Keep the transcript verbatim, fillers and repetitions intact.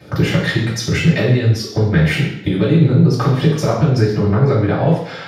Krieg zwischen Aliens und Menschen. Die Überlebenden des Konflikts rappeln sich nun langsam wieder auf